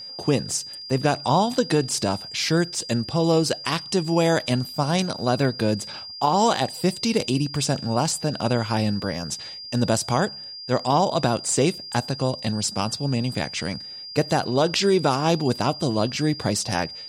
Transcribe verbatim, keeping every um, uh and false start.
Quince. They've got all the good stuff, shirts and polos, activewear, and fine leather goods, all at fifty to eighty percent less than other high-end brands. And the best part? They're all about safe, ethical, and responsible manufacturing. Get that luxury vibe without the luxury price tag.